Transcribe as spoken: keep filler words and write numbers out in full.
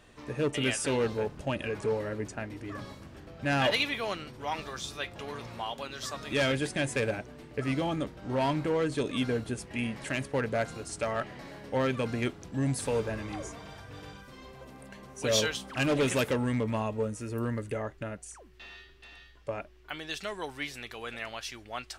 The hilt of his sword will point at a door every time you beat him. Now, I think if you go in wrong doors, it's like doors with moblins or something. Yeah, I was just gonna say that. If you go in the wrong doors, you'll either just be transported back to the start, or there'll be rooms full of enemies. So I know there's like a room of moblins, there's a room of dark nuts, but I mean, there's no real reason to go in there unless you want to